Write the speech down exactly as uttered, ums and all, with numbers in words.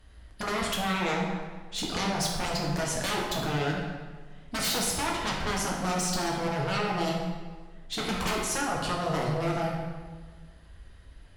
And after all, she almost pointed this out to God, if she spent her present lifestyle voluntarily, she could quite so accumulate another.